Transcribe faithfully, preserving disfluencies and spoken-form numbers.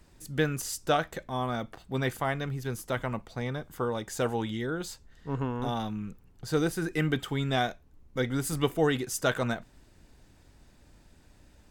He's been stuck on a when they find him, he's been stuck on a planet for like several years. Mm-hmm. Um, so this is in between that. Like this is before he gets stuck on that.